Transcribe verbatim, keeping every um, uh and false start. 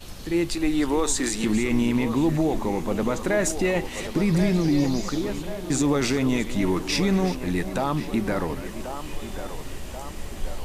Встретили его с изъявлениями глубокого подобострастия, придвинули ему крест из уважения к его чину, летам и дороге.